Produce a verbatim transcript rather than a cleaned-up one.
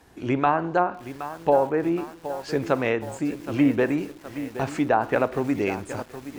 li manda poveri, senza mezzi, liberi, affidati alla provvidenza.